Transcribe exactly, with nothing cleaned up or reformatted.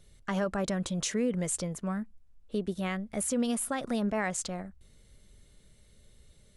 "I hope I don't intrude, Miss Dinsmore," he began, assuming a slightly embarrassed air.